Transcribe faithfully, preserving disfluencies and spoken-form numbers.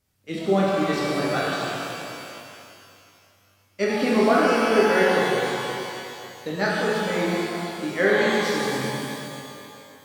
is going to be disappointed by this time. It became abundantly clear very quickly that Netflix made the arrogant decision